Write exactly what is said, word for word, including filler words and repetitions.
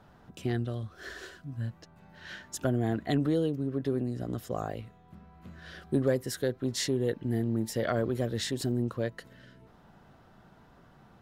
candle that spun around. And really, we were doing these on the fly. We'd write the script, we'd shoot it, and then we'd say, all right, we got to shoot something quick.